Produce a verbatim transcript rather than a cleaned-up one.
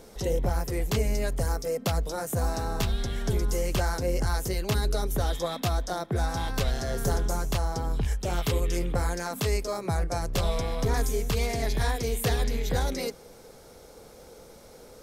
Je t'ai pas vu venir, t'avais pas de brassard. Tu t'es garé assez loin comme ça, je vois pas ta plaque. Ouais, sale bâtard, t'as voulu une balle à fait comme Albator. Quasi vierge, allez salut, je la mets.